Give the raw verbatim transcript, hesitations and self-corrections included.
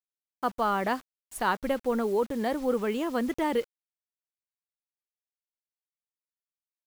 அப்பாடா, சாப்பிட போன ஓட்டுநர் ஒரு வழியா வந்துட்டாரு.